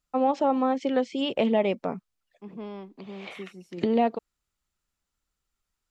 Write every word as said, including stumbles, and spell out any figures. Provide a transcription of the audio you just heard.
famosa, vamos a decirlo así, es la arepa. Ujú, ujú, sí, sí, sí. La